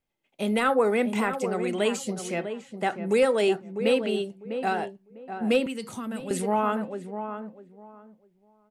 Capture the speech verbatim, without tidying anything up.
And now we're impacting now we're a, relationship a relationship that really, that really maybe, maybe, uh, uh, maybe the comment maybe was, the wrong. Comment was wrong. Was wrong.